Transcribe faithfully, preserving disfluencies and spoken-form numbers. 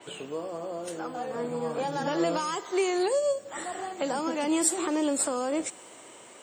ده اللي بعتلي القمر رانيا سبحان اللي مصورك.